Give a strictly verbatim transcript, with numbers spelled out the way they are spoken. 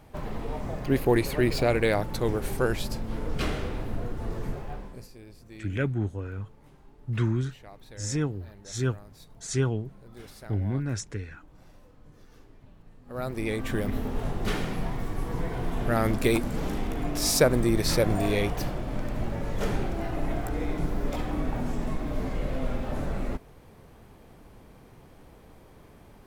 three forty-three, Saturday, October first. Du laboureur, douze zéro zéro zéro au monastère. Around the atrium, around gate seventy to seventy-eight.